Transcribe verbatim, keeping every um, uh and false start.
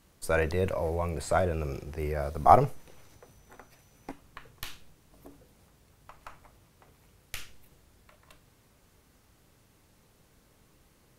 that I did all along the side and the, the, uh, the bottom.